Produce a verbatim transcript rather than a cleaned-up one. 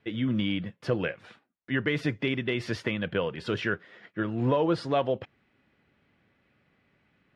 that you need to live. Your basic day-to-day sustainability. So it's your, your lowest level